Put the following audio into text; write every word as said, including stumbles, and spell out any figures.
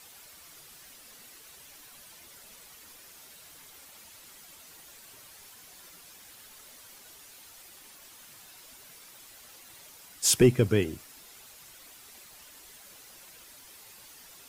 Speaker B.